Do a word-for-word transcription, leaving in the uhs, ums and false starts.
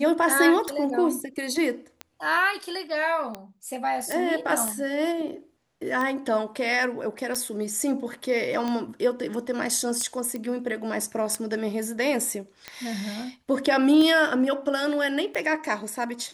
eu passei em Ah, que outro concurso, legal. você acredita? Ai, que legal. Você vai É, assumir, não? passei. Ah, então, quero, eu quero assumir sim, porque é uma, eu te- vou ter mais chance de conseguir um emprego mais próximo da minha residência. Aham. Porque a minha, a meu plano é nem pegar carro, sabe?